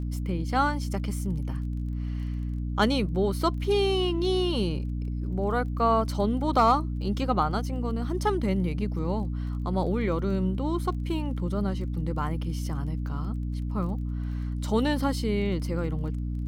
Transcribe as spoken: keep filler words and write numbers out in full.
스테이션 시작했습니다. 아니 뭐 서핑이 뭐랄까 전보다 인기가 많아진 거는 한참 된 얘기고요. 아마 올 여름도 서핑 도전하실 분들 많이 계시지 않을까 싶어요. 저는 사실 제가 이런 걸